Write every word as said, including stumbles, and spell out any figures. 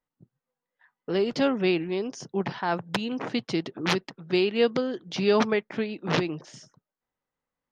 Later variants would have been fitted with variable geometry wings.